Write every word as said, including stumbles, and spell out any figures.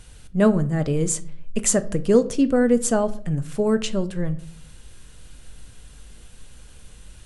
No one, that is, except the guilty bird itself and the four children.